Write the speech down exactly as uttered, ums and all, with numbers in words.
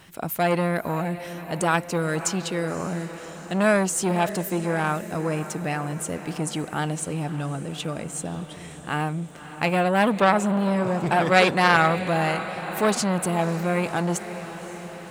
a fighter or a doctor or a teacher or a nurse, you have to figure out a way to balance it because you honestly have no other choice. So um, I got a lot of balls in the air right now, but fortunate to have a very under-